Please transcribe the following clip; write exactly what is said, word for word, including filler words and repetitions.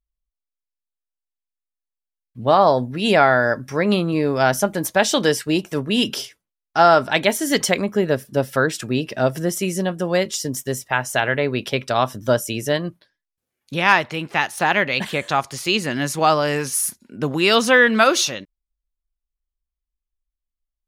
Well, we are bringing you uh, something special this week. The week of, I guess, is it technically the the first week of the season of The Witch? Since this past Saturday we kicked off the season. Yeah, I think that Saturday kicked off the season, as well as the wheels are in motion.